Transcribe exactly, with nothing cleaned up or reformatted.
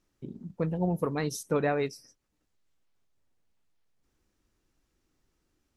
Y cuentan como en forma de historia a veces.